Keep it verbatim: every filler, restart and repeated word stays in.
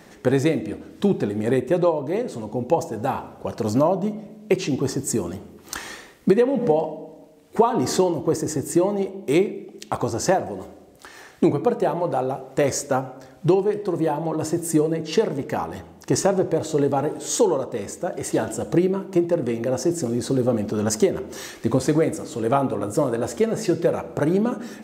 Per esempio, tutte le mie reti a doghe sono composte da quattro snodi e cinque sezioni. Vediamo un po' quali sono queste sezioni e a cosa servono. Dunque partiamo dalla testa, dove troviamo la sezione cervicale, che serve per sollevare solo la testa e si alza prima che intervenga la sezione di sollevamento della schiena. Di conseguenza, sollevando la zona della schiena si otterrà prima